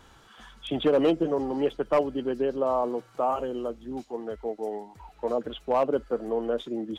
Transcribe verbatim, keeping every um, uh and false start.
sinceramente non, non mi aspettavo di vederla lottare laggiù con, con, con altre squadre per non essere in